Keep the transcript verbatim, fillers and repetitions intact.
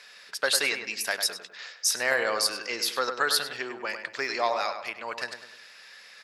especially in these types of scenarios, is, is for the person who went completely all out, paid no attention